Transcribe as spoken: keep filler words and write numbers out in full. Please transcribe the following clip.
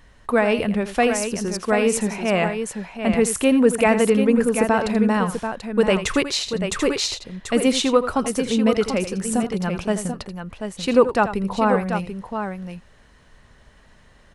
grey, and her face was as grey as her hair, and her skin was gathered in wrinkles about her mouth, where they twitched and twitched, as if she were constantly meditating something unpleasant. She looked up inquiringly.